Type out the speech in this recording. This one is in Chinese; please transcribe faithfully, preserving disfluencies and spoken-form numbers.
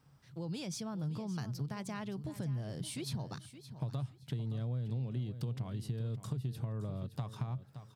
我们也希望能够满足大家这个部分的需求吧。好的，这一年我也努努力多找一些科学圈的大咖，